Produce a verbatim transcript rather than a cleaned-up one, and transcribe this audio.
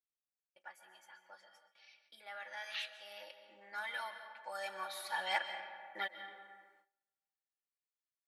pasen esas cosas. Y la verdad es que no lo podemos saber. No